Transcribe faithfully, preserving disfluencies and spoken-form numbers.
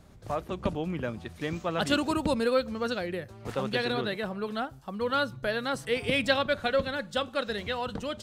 पाँच सौ का वो मिला मुझे फ्लेम वाला। अच्छा रुको रुको, मेरे को एक मेरे पास एक आइडिया है। हम क्या करें पता है क्या, हम लोग ना हम लोग ना पहले ना एक, एक जगह पे खड़े होकर ना जंप करते रहेंगे और जो